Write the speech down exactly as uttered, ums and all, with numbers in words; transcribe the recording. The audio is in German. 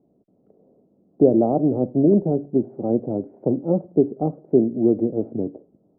Der Laden hat montags bis freitags von acht bis achtzehn Uhr geöffnet.